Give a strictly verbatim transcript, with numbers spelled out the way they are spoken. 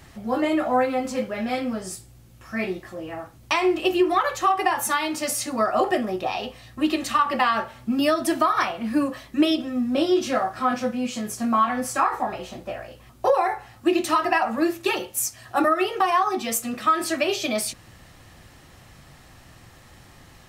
woman-oriented women was pretty clear. And if you want to talk about scientists who are openly gay, we can talk about Neil Devine, who made major contributions to modern star formation theory. Or we could talk about Ruth Gates, a marine biologist and conservationist